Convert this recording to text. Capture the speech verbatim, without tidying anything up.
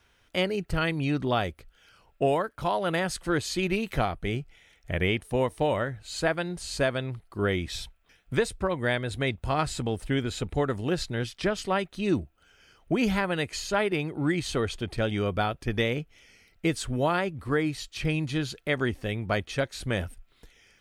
anytime you'd like. Or call and ask for a C D copy at eight four four, seven seven, GRACE. This program is made possible through the support of listeners just like you. We have an exciting resource to tell you about today. It's Why Grace Changes Everything by Chuck Smith.